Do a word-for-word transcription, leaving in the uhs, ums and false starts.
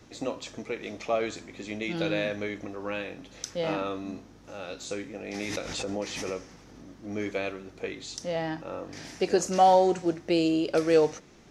It's not to completely enclose it because you need mm. that air movement around. Yeah. Um, uh, so you know you need that so moisture to move out of the piece. Yeah. Um, because yeah. mould would be a real